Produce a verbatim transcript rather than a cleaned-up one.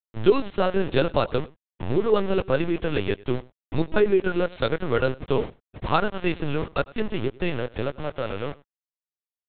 దూద్సాగర్ జలపాతం మూడు వందల పది మీటర్ల ఎత్తు, ముప్పై మీటర్ల సగటు వెడల్పుతో భారతదేశంలో అత్యంత ఎత్తైన జలపాతాలలో